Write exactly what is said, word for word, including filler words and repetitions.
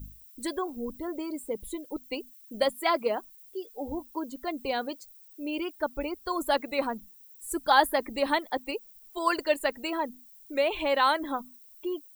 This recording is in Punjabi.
ਜਦੋਂ ਹੋਟਲ ਦੇ ਰਿਸੈਪਸ਼ਨ ਉੱਤੇ ਦੱਸਿਆ ਗਿਆ ਕੀ ਉਹ ਕੁੱਝ ਘੰਟਿਆਂ ਵਿੱਚ ਮੇਰੇ ਕੱਪੜੇ ਧੋ ਸਕਦੇ ਹਨ, ਸੁਕਾ ਸਕਦੇ ਹਨ ਅਤੇ ਫੋਲਡ ਕਰ ਸਕਦੇ ਹਨ। ਮੈਂ ਹੈਰਾਨ ਹਾਂ ਕੀ